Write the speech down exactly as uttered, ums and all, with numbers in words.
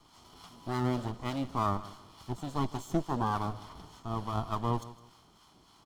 rear ends of any car. This is like the supermodel of, uh, of